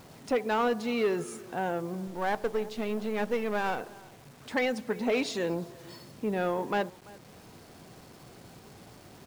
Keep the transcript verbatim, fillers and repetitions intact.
Technology is um, rapidly changing. I think about transportation, you know, my